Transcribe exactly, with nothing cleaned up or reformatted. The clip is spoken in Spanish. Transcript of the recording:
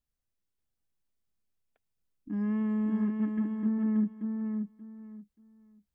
Mm, mm, mm, mm, mm.